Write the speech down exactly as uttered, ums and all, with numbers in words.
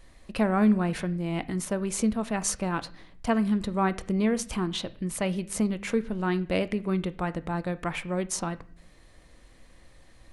make our own way from there, and so we sent off our scout, telling him to ride to the nearest township and say he'd seen a trooper lying badly wounded by the Bargo Brush roadside.